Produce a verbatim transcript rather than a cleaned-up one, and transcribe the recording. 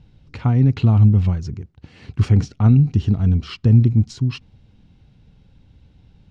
keine klaren Beweise gibt. Du fängst an, dich in einem ständigen Zustand